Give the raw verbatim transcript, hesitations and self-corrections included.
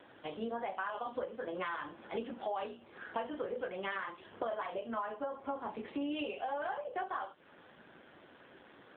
อย่างที่เข้าใจป้าเราต้องสวยที่สุดในงานอันนี้คือ point point คือสวยที่สุดในงานเปิดไหล่เล็กน้อยเพื่อเพื่อความเซ็กซี่เอ้ยเจ้าสาว